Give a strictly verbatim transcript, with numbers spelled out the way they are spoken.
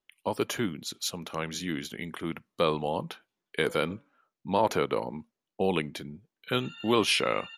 Other tunes sometimes used include "Belmont", "Evan", "Martyrdom", "Arlington", and "Wilshire".